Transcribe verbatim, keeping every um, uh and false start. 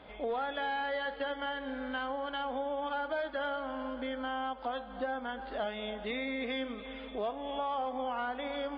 ولا يتمنونه أبدا بما قدمت أيديهم والله عليم